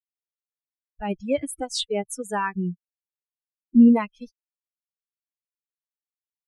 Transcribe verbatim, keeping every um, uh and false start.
Bei dir ist das schwer zu sagen. Nina kichert.